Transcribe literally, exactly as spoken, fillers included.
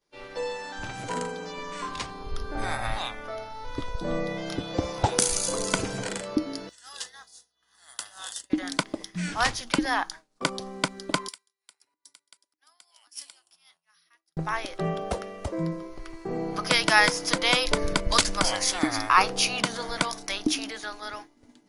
Why'd you do that? No, I said you can't. I had to buy it. Okay, guys, today both of us are cheaters. I cheated a little, they cheated a little.